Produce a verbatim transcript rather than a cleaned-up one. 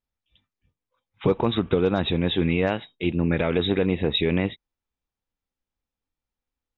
Fue consultor de Naciones Unidas e innumerables organizaciones